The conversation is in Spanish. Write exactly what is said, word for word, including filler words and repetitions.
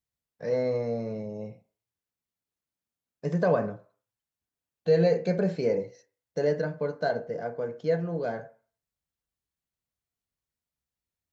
Eh, este está bueno. Tele- ¿qué prefieres? ¿Teletransportarte a cualquier lugar